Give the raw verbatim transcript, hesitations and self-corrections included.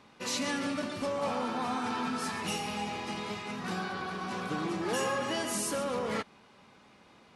The poor ones. The road is so